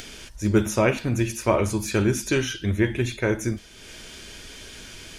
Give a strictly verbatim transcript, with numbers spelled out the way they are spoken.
Sie bezeichnen sich zwar als sozialistisch, in Wirklichkeit sind